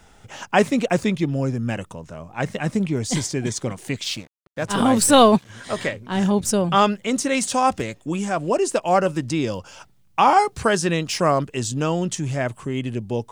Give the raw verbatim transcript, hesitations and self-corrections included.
I think I think you're more than medical, though. I, th- I think you're a sister that's going to fix shit. That's what I hope I so. Okay. I hope so. Um, in today's topic, we have what is the art of the deal? Our President Trump is known to have created a book